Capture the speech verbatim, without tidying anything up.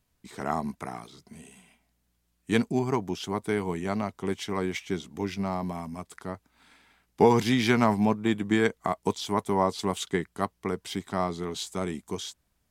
i chrám prázdný. Jen u hrobu svatého Jana klečela ještě zbožná má matka, pohřížena v modlitbě, a od svatováclavské kaple přicházel starý kostel